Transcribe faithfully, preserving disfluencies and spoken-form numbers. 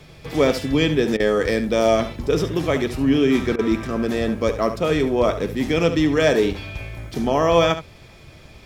West wind in there, and uh, it doesn't look like it's really going to be coming in, but I'll tell you what, if you're going to be ready, tomorrow after